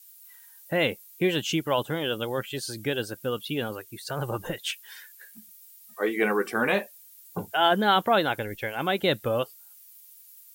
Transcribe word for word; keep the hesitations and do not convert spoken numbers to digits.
hey, here's a cheaper alternative that works just as good as a Philips Hue. And I was like, you son of a bitch. Are you going to return it? Uh, no, I'm probably not going to return it. I might get both.